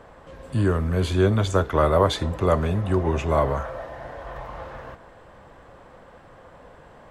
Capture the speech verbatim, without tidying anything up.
I on més gent es declarava simplement iugoslava.